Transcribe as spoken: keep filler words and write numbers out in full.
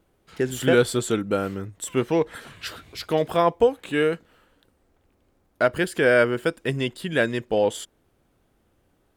Qu'est-ce que tu laisses ça sur le banc, man. Tu peux pas... Je, je comprends pas que... Après ce qu'elle avait fait Eneki l'année passée,